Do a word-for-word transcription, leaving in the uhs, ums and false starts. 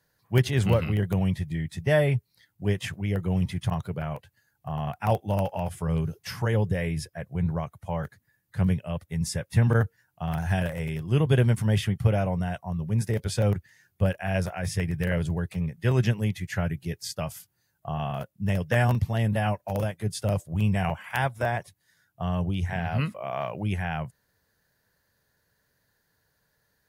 which is what mm-hmm. we are going to do today, which we are going to talk about uh, Outlaw Off-Road Trail Days at Windrock Park coming up in September. Uh, had a little bit of information we put out on that on the Wednesday episode, but as I stated there, I was working diligently to try to get stuff uh, nailed down, planned out, all that good stuff. We now have that. Uh, we have, mm-hmm. uh, we have